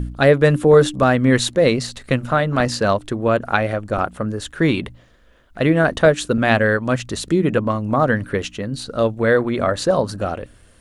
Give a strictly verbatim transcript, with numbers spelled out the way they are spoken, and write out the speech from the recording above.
I have been forced by mere space to confine myself to what I have got from this creed. I do not touch the matter much disputed among modern Christians of where we ourselves got it.